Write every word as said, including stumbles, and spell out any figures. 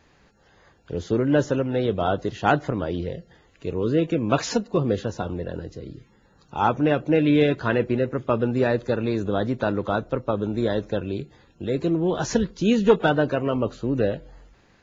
रसूलुल्लाह सल्लल्लाहु अलैहि वसल्लम ने ये बात इरशाद फरमाई है कि रोजे के मकसद को हमेशा सामने रहना चाहिए। आपने अपने लिए खाने पीने पर पाबंदी आयद कर ली, इज़दवाजी ताल्लुकात पर पाबंदी आयद कर ली, लेकिन वो असल चीज जो पैदा करना मकसूद है